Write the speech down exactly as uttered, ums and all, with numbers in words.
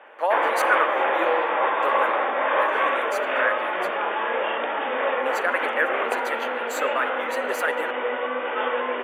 Paul, he's got a real dilemma that he needs to crack into. And he's got to get everyone's attention. And so by using this identity...